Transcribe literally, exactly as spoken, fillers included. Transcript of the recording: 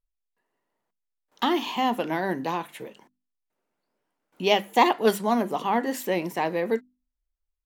I have an earned doctorate. Yet that was one of the hardest things I've ever